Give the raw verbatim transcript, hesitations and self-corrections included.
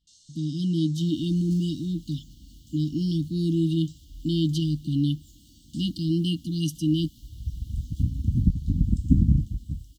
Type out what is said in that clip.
ka a na-eji emume ụka na nnọkọ oriri na-eji akọnye. Dịka Ndị Kraịst na